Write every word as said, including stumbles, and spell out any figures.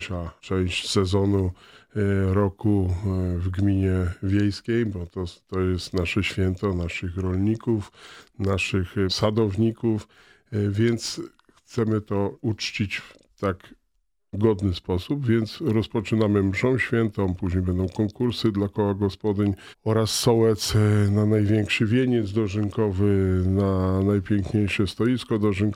część sezonu roku w gminie wiejskiej, bo to, to jest nasze święto naszych rolników, naszych sadowników, więc chcemy to uczcić w tak godny sposób, więc rozpoczynamy mszą świętą, później będą konkursy dla koła gospodyń oraz sołec na największy wieniec dożynkowy, na najpiękniejsze stoisko dożynkowe.